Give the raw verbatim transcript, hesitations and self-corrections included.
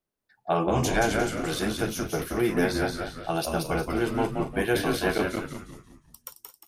Alguns gasos presenten superfluïdesa a les temperatures molt properes al zero.